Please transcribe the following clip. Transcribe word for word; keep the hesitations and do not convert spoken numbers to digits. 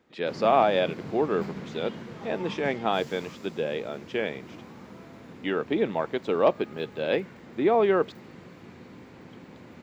H S I added a quarter of a percent, and the Shanghai finished the day unchanged. European markets are up at midday. The All Europe